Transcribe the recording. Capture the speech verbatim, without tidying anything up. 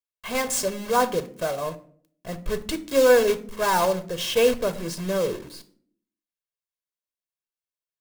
handsome, rugged fellow, and particularly proud of the shape of his nose.